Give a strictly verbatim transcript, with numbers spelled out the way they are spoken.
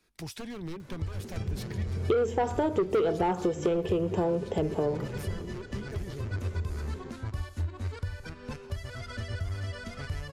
Posteriorment també ha estat descrit. It is faster to take a bus to Sian Keng Tong Temple.